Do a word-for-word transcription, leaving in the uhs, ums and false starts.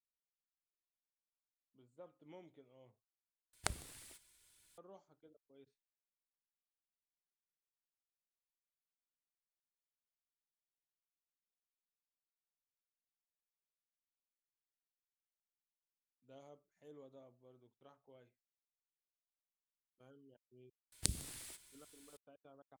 بالظبط، ممكن اه. نروحها كده كويس. دهب حلوة، دهب برضه اقتراح كويس. فاهم يعني. يقول لك المية بتاعتها هناك